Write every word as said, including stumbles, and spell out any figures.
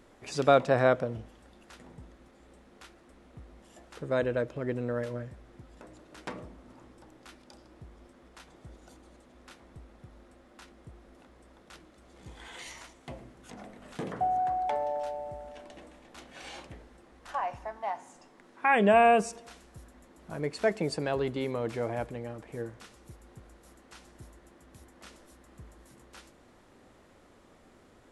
is about to happen, provided I plug it in the right way. Hi, from Nest. Hi, Nest. I'm expecting some L E D mojo happening up here.